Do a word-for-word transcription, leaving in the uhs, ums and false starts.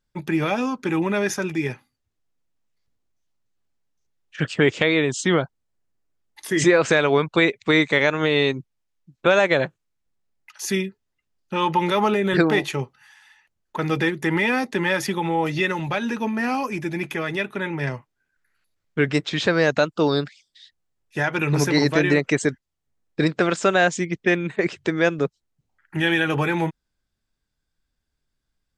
En privado, pero una vez al día. Pero que me caguen encima. Sí, Sí, o sea, el weón puede, puede cagarme en toda la cara. sí. Pero pongámosle en el Como, pecho. Cuando te, te mea, te mea así como llena un balde con meado y te tenés que bañar con el meado. pero que chucha me da tanto, weón. Ya, pero no Como sé, pues que varios. tendrían que ser treinta personas así que estén, que estén meando. Ya, mira, lo ponemos